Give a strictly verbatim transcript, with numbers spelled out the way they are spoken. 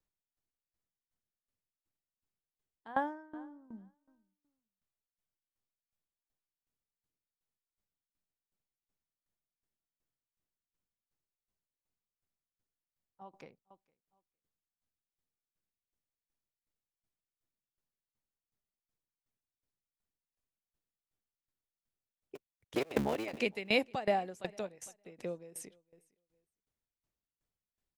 Ah, ok. Qué memoria que tenés para los actores, te tengo que decir.